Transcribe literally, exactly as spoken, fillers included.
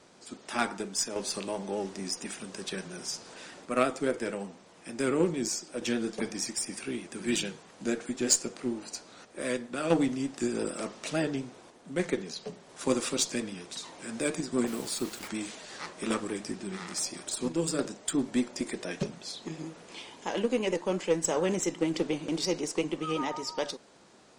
to tag themselves along all these different agendas, but rather to have their own. And their own is Agenda twenty sixty-three, the vision that we just approved. And now we need uh, a planning mechanism for the first ten years. And that is going also to be elaborated during this year. So those are the two big ticket items. Mm-hmm. Uh, looking at the conference, uh, when is it going to be? And you said it's going to be here in Addis Ababa.